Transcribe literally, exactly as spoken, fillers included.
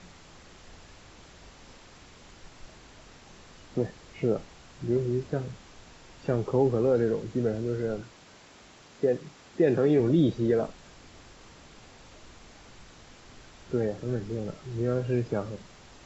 对，是的，尤其像像可口可乐这种，基本上就是变变成一种利息了。对，很稳定的。你要是想